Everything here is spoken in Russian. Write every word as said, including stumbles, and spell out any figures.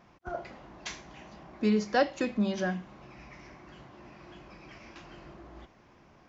перестать чуть ниже